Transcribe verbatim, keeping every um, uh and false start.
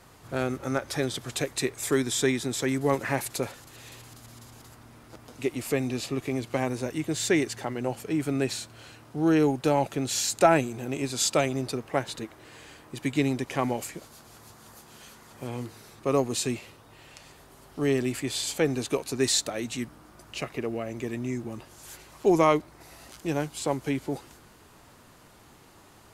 and, and that tends to protect it through the season, so you won't have to get your fenders looking as bad as that. You can see it's coming off. Even this real darkened stain, and it is a stain into the plastic, is beginning to come off. Um, but obviously, really, if your fender's got to this stage, you'd chuck it away and get a new one. Although, you know, some people